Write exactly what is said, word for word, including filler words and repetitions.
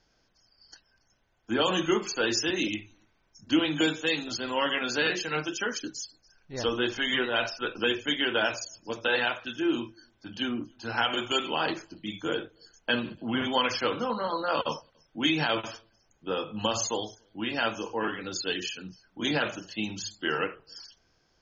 The only groups they see doing good things in organization are the churches. Yeah. So they figure that's the, they figure that's what they have to do to do to have a good life, to be good. And we want to show, no, no, no. We have the muscle. We have the organization. We have the team spirit.